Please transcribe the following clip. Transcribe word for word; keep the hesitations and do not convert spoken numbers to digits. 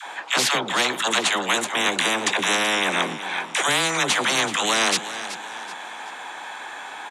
Just so grateful that you're with me again today, and I'm praying that you're being blessed.